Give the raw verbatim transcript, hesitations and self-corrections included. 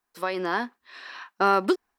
Война. А, был